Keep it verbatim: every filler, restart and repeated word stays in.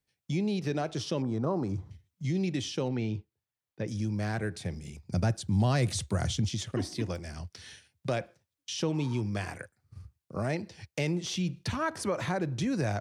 You need to not just show me you know me, you need to show me that you matter to me. Now that's my expression. She's going to steal it now, but show me you matter, right? And she talks about how to do that